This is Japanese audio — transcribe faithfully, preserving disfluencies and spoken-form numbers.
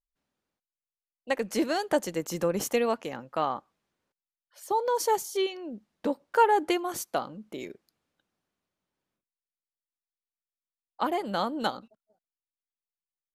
なんか自分たちで自撮りしてるわけやんか。その写真どっから出ましたんっていう。あれなんなん？